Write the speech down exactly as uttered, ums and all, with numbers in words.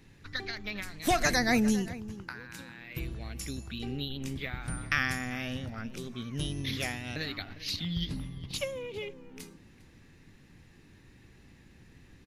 I want to be ninja. I want to be ninja. Ada di kanan.